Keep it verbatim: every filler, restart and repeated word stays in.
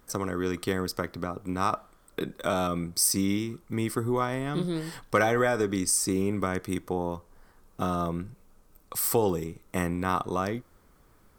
someone I really care and respect about not um, see me for who I am. Mm-hmm. But I'd rather be seen by people um, fully and not liked